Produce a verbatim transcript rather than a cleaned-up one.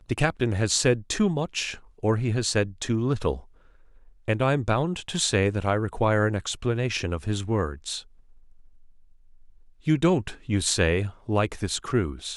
The captain has said too much, or he has said too little, and I am bound to say that I require an explanation of his words. You don't, you say, like this cruise.